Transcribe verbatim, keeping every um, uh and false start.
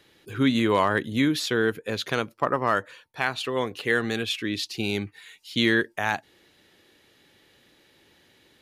who you are. You serve as kind of part of our pastoral and care ministries team here at